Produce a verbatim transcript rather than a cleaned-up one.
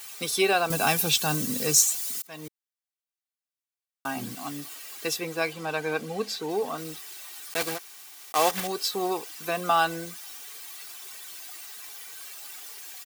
nicht jeder damit einverstanden ist, wenn nein. Und deswegen sage ich immer, da gehört Mut zu. Und da gehört auch Mut zu, wenn man